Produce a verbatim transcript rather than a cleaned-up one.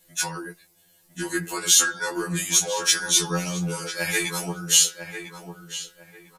target. You can put a certain number of these launchers around uh, the headquarters. The headquarters. The headquarters.